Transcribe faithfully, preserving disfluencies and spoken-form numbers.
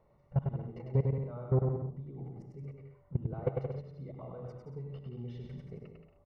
Elektronenbiophysik und leitet die Arbeitsgruppe Chemische Physik.